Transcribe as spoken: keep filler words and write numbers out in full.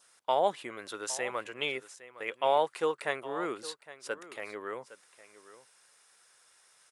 All humans are the same underneath. They all kill kangaroos, said the kangaroo.